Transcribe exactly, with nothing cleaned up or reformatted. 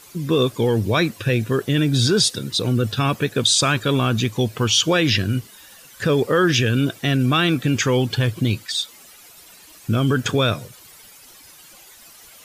book or white paper in existence on the topic of psychological persuasion, coercion, and mind control techniques. Number twelve.